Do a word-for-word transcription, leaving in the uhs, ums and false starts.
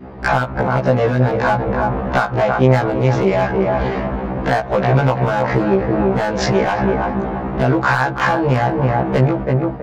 ครับผมเข้าใจในเรื่องนั้นครับตราบใดที่งานมันไม่เสียแต่ผลที่มันออกมาคืองานเสียแล้วลูกค้าท่านเนี้ยเป็นยุคเป็นยุค